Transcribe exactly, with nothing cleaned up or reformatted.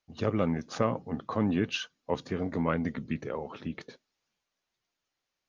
Jablanica und Konjic, auf deren Gemeindegebiet er auch liegt.